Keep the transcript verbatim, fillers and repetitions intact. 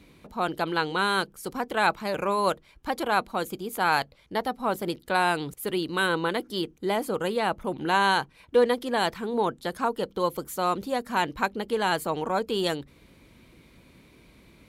พรกำลังมากสุภัตราไพโรจน์พัชราพรสิทธิศาสตร์ณัฐพรสนิทกลางสิริมามานกิจและสุรยาพรหมล่าโดยนักกีฬาทั้งหมดจะเข้าเก็บตัวฝึกซ้อมที่อาคารพักนักกีฬาสองร้อยเตียง